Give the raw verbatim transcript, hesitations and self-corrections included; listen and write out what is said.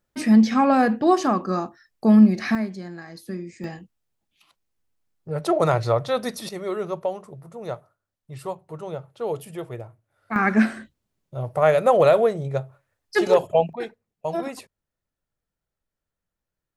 权挑了多少个宫女太监来碎轩？那这我哪知道？这对剧情没有任何帮助，不重要。你说不重要，这我拒绝回答。八个。啊，八个。那我来问你一个，这不，这个黄规黄规